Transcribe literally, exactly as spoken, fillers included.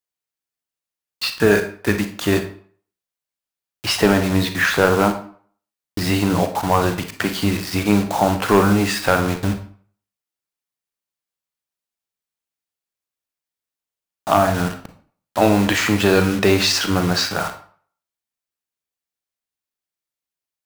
İşte dedik ki istemediğimiz güçlerden zihin okuma dedik. Peki zihin kontrolünü ister miydin? Aynen. Onun düşüncelerini değiştirme mesela.